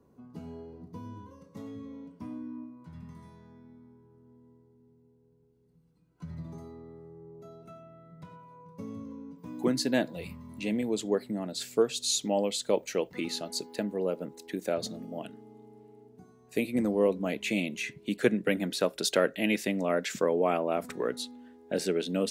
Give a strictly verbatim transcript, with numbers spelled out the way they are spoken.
Coincidentally, Jamie was working on his first smaller sculptural piece on September eleventh, two thousand one. Thinking the world might change, he couldn't bring himself to start anything large for a while afterwards, as there was no